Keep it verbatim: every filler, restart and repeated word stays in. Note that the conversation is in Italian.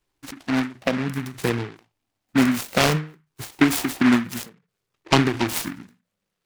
un palude di pianura, negli stagni e spesso sulle isole, quando possibile.